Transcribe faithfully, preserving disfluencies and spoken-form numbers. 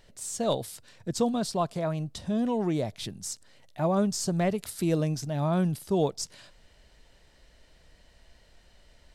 itself, it's almost like our internal reactions, our own somatic feelings and our own thoughts